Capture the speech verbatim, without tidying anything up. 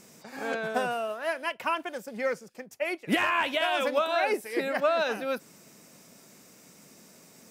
Uh, man, that confidence of yours is contagious. Yeah, yeah, that it was. Crazy. It was. It was.